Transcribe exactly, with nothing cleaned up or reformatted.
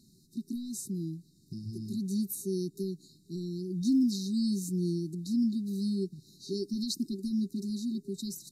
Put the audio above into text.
прекрасный. Mm-hmm. Это традиция, это э, гимн жизни, это гимн любви. И, конечно, когда мне предложили поучаствовать